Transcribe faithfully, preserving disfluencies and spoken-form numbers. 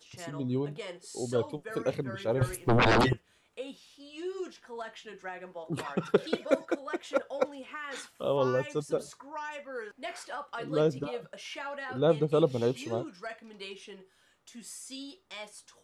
channel. Again, so very, very, very informative. A huge collection of Dragon Ball cards. Kibo Collection only has five subscribers. Next up, I'd like to give a shout out and a huge recommendation to C S